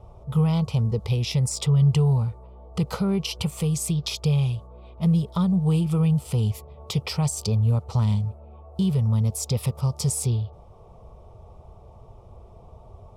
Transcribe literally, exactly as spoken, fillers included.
Grant him the patience to endure, the courage to face each day, and the unwavering faith to trust in your plan, even when it's difficult to see.